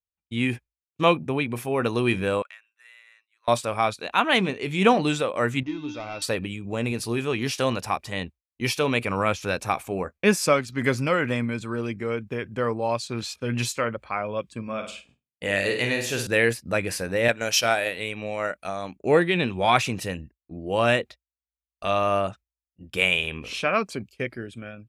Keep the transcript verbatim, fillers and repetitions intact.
You smoked the week before to Louisville, and then you lost to Ohio State. I'm not even, if you don't lose, or if you do lose Ohio State, but you win against Louisville, you're still in the top ten. You're still making a rush for that top four. It sucks because Notre Dame is really good. They, their losses, they're just starting to pile up too much. Yeah, and it's just theirs. Like I said, they have no shot at it anymore. Um, Oregon and Washington, what a game. Shout out to kickers, man.